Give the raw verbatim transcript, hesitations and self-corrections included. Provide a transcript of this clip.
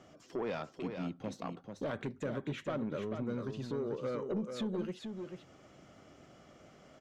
vorher, vorher die Post ab. Ja, klingt ja wirklich spannend. Also sind dann richtig so äh, Umzüge, richtig